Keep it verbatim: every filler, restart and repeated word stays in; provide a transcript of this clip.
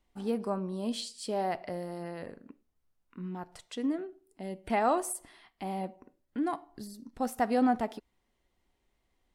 W jego mieście matczynym, Teos, no, postawiono taki